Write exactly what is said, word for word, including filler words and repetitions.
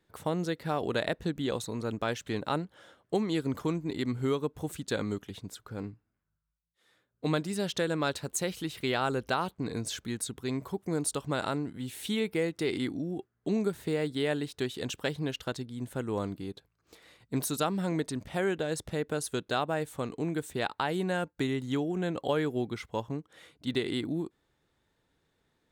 Fonseca oder Appleby aus unseren Beispielen an, um ihren Kunden eben höhere Profite ermöglichen zu können. Um an dieser Stelle mal tatsächlich reale Daten ins Spiel zu bringen, gucken wir uns doch mal an, wie viel Geld der E U ungefähr jährlich durch entsprechende Strategien verloren geht. Im Zusammenhang mit den Paradise Papers wird dabei von ungefähr einer Billion Euro gesprochen, die der E U